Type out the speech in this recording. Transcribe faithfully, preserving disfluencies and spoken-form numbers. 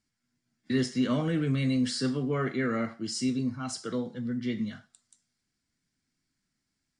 It is the only remaining Civil War-era receiving hospital in Virginia.